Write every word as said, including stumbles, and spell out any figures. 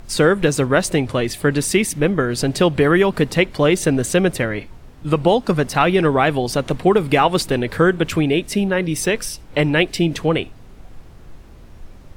served as a resting place for deceased members until burial could take place in the cemetery. The bulk of Italian arrivals at the port of Galveston occurred between eighteen ninety-six and nineteen twenty.